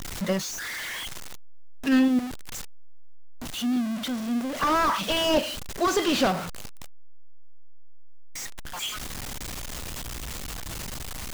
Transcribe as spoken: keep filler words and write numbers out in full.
Entonces, mmm, tiene muchos dientes. Ah, eh, un cepillo.